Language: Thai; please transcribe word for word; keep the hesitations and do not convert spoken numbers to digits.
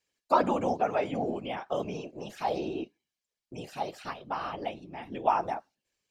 ก็ดูดูกันไว้อยู่เนี่ย เออมีมีใคร มีใครขายบ้านอะไรอย่างงี้ไหมหรือว่าแบบ